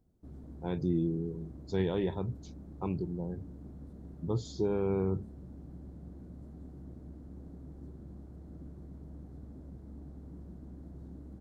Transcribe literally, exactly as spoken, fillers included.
عادي زي اي حد. الحمد لله يعني. بس آه،